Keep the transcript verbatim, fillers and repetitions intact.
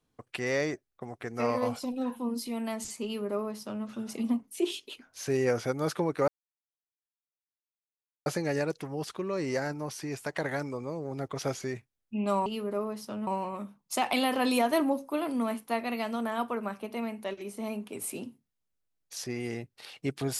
Ok, como que Pero no. eso no funciona así, bro, eso no funciona así. Sí, o sea, no es como que vas a engañar a tu músculo y ya no, sí, está cargando, ¿no? Una cosa así. No, sí, bro, eso no. O sea, en la realidad el músculo no está cargando nada por más que te mentalices en que sí. Sí, y pues